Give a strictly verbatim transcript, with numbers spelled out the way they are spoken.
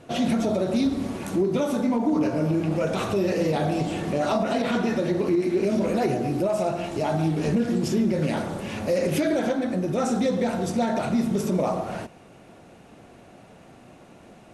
ألفين وخمسة وثلاثين والدراسه دي موجوده تحت يعني امر اي حد يقدر ينظر اليها، دي دراسه يعني ملك المصريين جميعا. الفكره يا فندم ان الدراسه دي بيحدث لها تحديث باستمرار.